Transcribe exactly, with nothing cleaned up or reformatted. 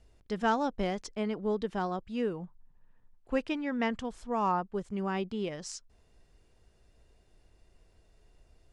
Develop it, and it will develop you. Quicken your mental throb with new ideas.